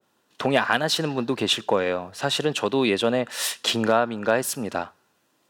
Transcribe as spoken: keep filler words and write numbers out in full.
동의 안 하시는 분도 계실 거예요. 사실은 저도 예전에 긴가민가 했습니다.